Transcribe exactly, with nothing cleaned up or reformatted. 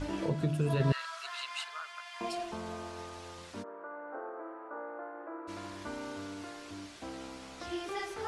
O kültür üzerine diyebileceğim bir şey var mı?